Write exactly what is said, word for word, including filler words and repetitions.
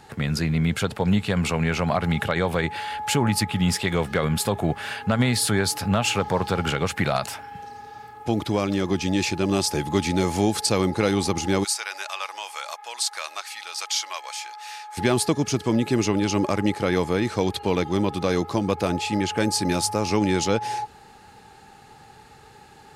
Między innymi przed pomnikiem żołnierzom Armii Krajowej przy ulicy Kilińskiego w Białymstoku. Na miejscu jest nasz reporter Grzegorz Pilat. Punktualnie o godzinie siedemnastej w godzinę W w całym kraju zabrzmiały syreny alarmowe, a Polska na chwilę zatrzymała się. W Białymstoku przed pomnikiem żołnierzom Armii Krajowej hołd poległym oddają kombatanci, mieszkańcy miasta, żołnierze.